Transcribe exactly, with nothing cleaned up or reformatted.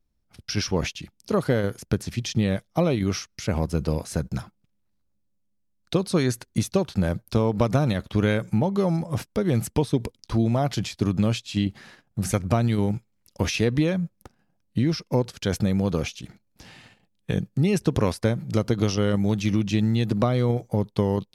w przyszłości. Trochę specyficznie, ale już przechodzę do sedna. To, co jest istotne, to badania, które mogą w pewien sposób tłumaczyć trudności w zadbaniu o siebie już od wczesnej młodości. Nie jest to proste, dlatego że młodzi ludzie nie dbają o to,